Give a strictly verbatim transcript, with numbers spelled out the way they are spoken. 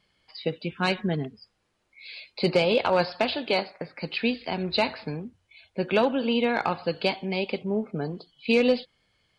fifty-five minutes. Today our special guest is Catrice M. Jackson, the global leader of the Get Naked movement, fearless